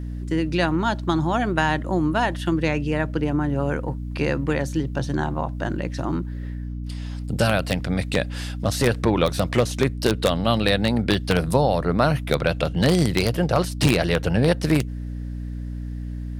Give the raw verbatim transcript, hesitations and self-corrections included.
Glömma att man har en värld, omvärld som reagerar på det man gör och börjar slipa sina vapen liksom. Det där har jag tänkt på mycket. Man ser ett bolag som plötsligt utan anledning byter varumärke och berättar att nej, vi heter inte alls Telia utan nu heter vi